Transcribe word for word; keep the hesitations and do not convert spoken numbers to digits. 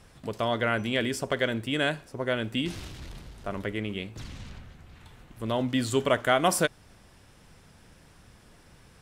Botar uma granadinha ali só pra garantir, né? Só pra garantir. Tá, não peguei ninguém. Vou dar um bizu pra cá. Nossa.